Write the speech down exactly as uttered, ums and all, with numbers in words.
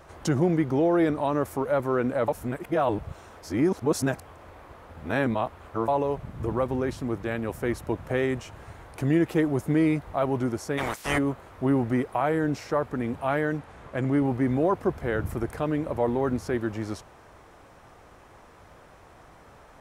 to whom be glory and honor forever and ever. Follow the Revelation with Daniel Facebook page. Communicate with me. I will do the same with you. We will be iron sharpening iron, and we will be more prepared for the coming of our Lord and Savior Jesus Christ.